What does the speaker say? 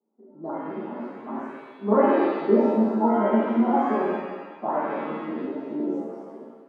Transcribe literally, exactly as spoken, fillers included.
Nothing else must. Learning this new formation lesson by Amos Lee three sixty.